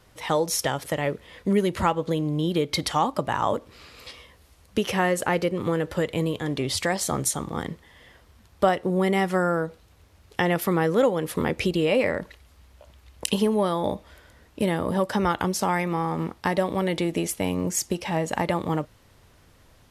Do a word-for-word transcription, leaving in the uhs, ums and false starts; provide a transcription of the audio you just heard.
held stuff that I really probably needed to talk about because I didn't want to put any undue stress on someone. But whenever, I know for my little one, for my P D A-er, he will, you know, he'll come out, I'm sorry, Mom, I don't want to do these things because I don't want to